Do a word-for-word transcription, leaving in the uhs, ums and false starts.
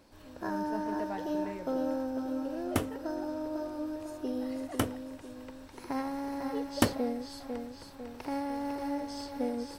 مسافة تبع الكلية.